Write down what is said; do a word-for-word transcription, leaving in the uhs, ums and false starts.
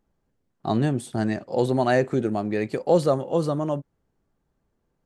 Anlıyor musun? Hani o zaman ayak uydurmam gerekiyor. O zaman o zaman o